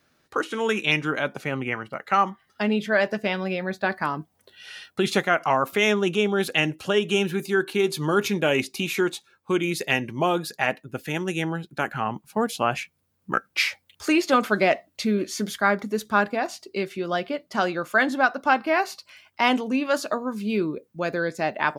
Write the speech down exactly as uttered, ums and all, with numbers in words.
Personally, Andrew at the family gamers dot com. Anitra at the family gamers dot com. Please check out our Family Gamers and Play Games with Your Kids merchandise, t-shirts, hoodies, and mugs at the family gamers dot com forward slash merch. Please don't forget to subscribe to this podcast if you like it. Tell your friends about the podcast and leave us a review, whether it's at Apple